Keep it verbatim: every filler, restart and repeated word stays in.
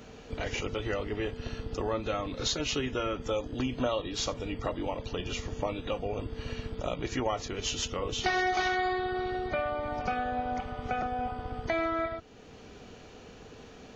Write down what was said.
actually, but here I'll give you the rundown. Essentially, the, the lead melody is something you probably want to play just for fun to double, and um, if you want to, it just goes.